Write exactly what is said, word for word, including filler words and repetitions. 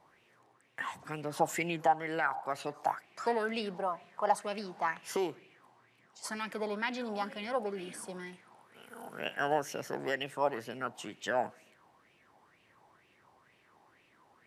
Quando sono finita nell'acqua, sott'acqua. Quello è un libro con la sua vita? Sì. Ci sono anche delle immagini in bianco e nero bellissime. Adesso se vieni fuori, se no ciccio.